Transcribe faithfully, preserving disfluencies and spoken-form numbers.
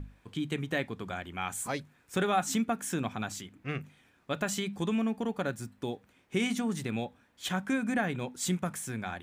聞いてみたいことがあります、はい、それは心拍数の話、うん、私子供の頃からずっと平常時でもひゃくぐらいの心拍数があり